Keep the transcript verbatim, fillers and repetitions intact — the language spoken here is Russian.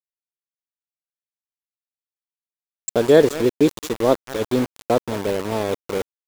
солярис две тысячи двадцать один штатная доливная устройство